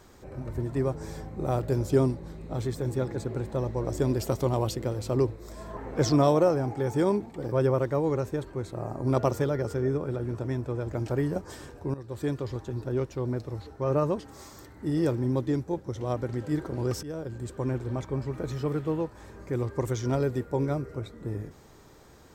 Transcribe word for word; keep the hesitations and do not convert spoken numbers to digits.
En definitiva, la atención asistencial que se presta a la población de esta zona básica de salud. Es una obra de ampliación que va a llevar a cabo gracias pues, a una parcela que ha cedido el Ayuntamiento de Alcantarilla, con unos doscientos ochenta y ocho metros cuadrados, y al mismo tiempo pues, va a permitir, como decía, el disponer de más consultas y sobre todo que los profesionales dispongan pues, de